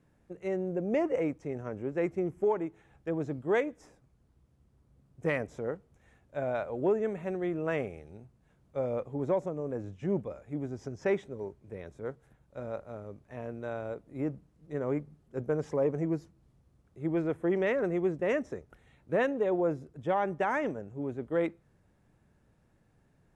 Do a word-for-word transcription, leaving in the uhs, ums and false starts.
In the mid eighteen hundreds, eighteen forty, there was a great dancer, uh, William Henry Lane, uh, who was also known as Juba. He was a sensational dancer, uh, uh, and uh, he had, you know, he had been a slave, and he was, he was a free man, and he was dancing. Then there was John Diamond, who was a great